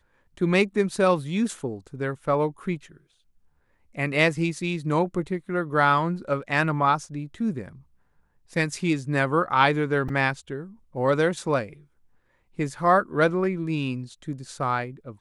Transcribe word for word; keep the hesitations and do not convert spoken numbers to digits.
to make themselves useful to their fellow creatures, and as he sees no particular grounds of animosity to them, since he is never either their master or their slave, his heart readily leans to the side of